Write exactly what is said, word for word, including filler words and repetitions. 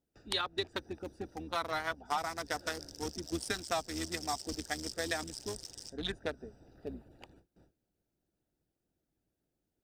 ये आप देख सकते कब से फुंकार रहा है, बाहर आना चाहता है, बहुत ही गुस्से साफ है। ये भी हम आपको दिखाएंगे, पहले हम इसको रिलीज करते हैं। चलिए